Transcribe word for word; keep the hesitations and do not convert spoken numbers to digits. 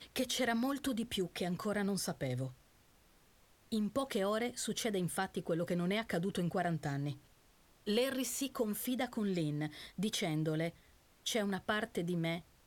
che c'era molto di più che ancora non sapevo. In poche ore succede infatti quello che non è accaduto in quarant'anni. Larry si confida con Lynn, dicendole: «C'è una parte di me